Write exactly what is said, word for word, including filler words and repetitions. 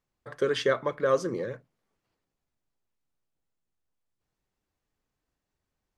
Aktarı şey yapmak lazım ya.